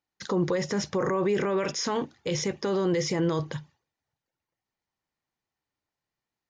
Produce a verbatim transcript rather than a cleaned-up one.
Compuestas por Robbie Robertson, excepto donde se anota.